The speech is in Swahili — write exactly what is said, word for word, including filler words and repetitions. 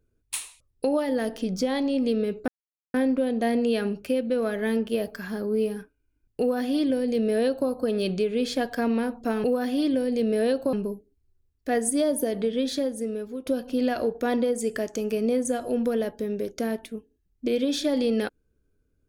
Ua la kijani limepandwa ndani ya mkebe wa rangi ya kahawia. Ua hilo limewekwa kwenye dirisha kama pambo. Ua hilo limewekwa pambo. Pazia za dirisha zimevutwa kila upande zikatengeneza umbo la pembe tatu. Dirisha lina